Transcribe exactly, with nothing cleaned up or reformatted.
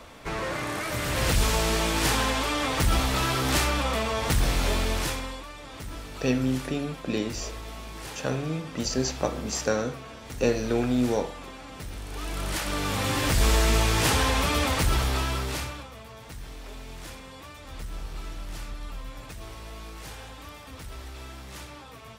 Pemimpin Place, Changi Business Park Vista and Lornie Walk.